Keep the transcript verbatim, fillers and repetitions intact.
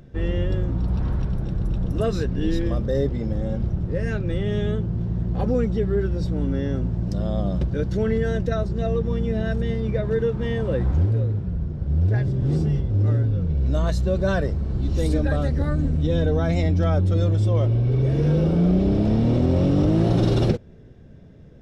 Man, love it, dude. It's my baby, man. Yeah, man. I wouldn't get rid of this one, man. Nah. The twenty-nine thousand dollar one you had, man, you got rid of, man, like the passenger seat or the... No, I still got it. You thinking about that car? Yeah, the right-hand drive, Toyota Sora. Yeah.